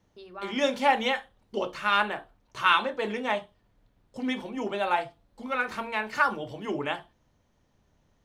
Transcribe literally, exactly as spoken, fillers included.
ไอ้เรื่องแค่นี้ตรวจทานน่ะถามไม่เป็นหรือไงคุณมีผมอยู่เป็นอะไรคุณกำลังทำงานข้ามหัวผมอยู่นะ